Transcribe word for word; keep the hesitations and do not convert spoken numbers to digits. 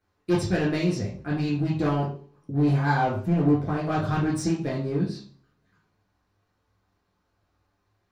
it's been amazing. I mean, we don't, we have, you know, we're playing like one hundred seat venues.